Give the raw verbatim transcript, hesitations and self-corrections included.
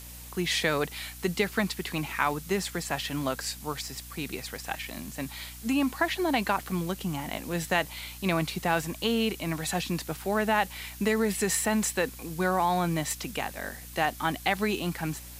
showed the difference between how this recession looks versus previous recessions. And the impression that I got from looking at it was that, you know, in two thousand eight, in recessions before that, there was this sense that we're all in this together, that on every income